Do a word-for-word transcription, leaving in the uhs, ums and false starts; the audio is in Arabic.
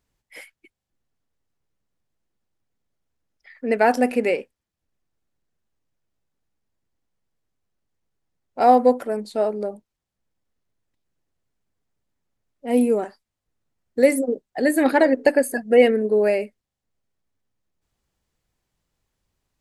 نبعت لك هدية. اه، بكرة ان شاء الله. ايوه، لازم لازم اخرج الطاقة السلبية من جوايا.